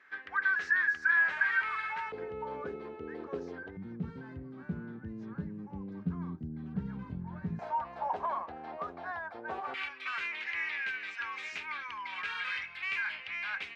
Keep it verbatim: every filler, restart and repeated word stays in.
What does she say? You boy, because she live in that marriage, right for to lose. And you will praise on for her. But then,